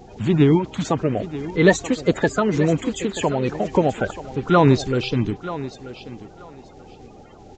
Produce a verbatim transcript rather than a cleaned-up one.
vidéo tout simplement. Et l'astuce est très simple, je vous montre tout de suite sur mon écran comment faire. Donc là on est sur la chaîne deux.